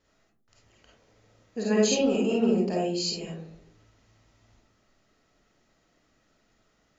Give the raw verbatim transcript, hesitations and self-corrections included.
значение имени таисия